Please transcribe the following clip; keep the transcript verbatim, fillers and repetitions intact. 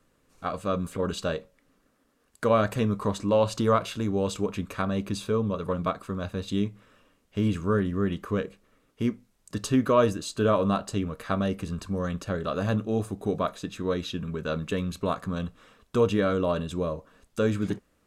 out of um, Florida State. Guy I came across last year actually whilst watching Cam Akers' film, like the running back from F S U. He's really, really quick. He, the two guys that stood out on that team were Cam Akers and Tamorrion Terry. Like, they had an awful quarterback situation with um, James Blackman, dodgy O-line as well. Those were the